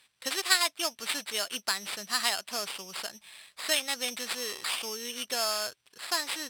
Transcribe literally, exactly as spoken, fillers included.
可是它又不是只有一般生，它还有特殊生，所以那边就是属于一个算是